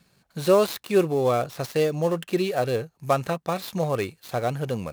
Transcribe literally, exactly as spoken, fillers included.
ज'स क्यूर्भ'आ सासे मददगिरि आरो बान्था पार्स महरै सागान होदोंमोन।